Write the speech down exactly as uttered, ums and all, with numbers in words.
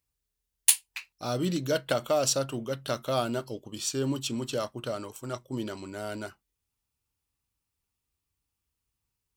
abiri gattako asatu gattako ana okubiseemu kimu kyakutaano ofuna kkumi na munaana.